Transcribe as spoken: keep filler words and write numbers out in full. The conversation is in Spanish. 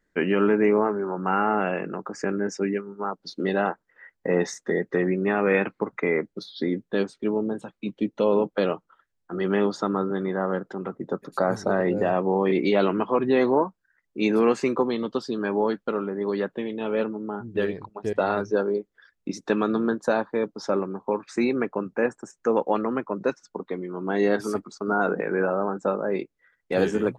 Yo le digo a mi mamá en ocasiones, oye mamá, pues mira, este, te vine a ver porque pues sí, te escribo un mensajito y todo, pero a mí me gusta más venir a verte un ratito a tu casa y ya voy, y a lo mejor llego y duro cinco minutos y me voy, pero le digo, ya te vine a ver mamá, ya vi Bien, cómo bien, estás, bien. ya vi, y si te mando un mensaje, pues a lo mejor sí me contestas y todo, o no me contestas, porque mi mamá ya es una Sí, persona de, de edad avanzada y, y a veces le sí.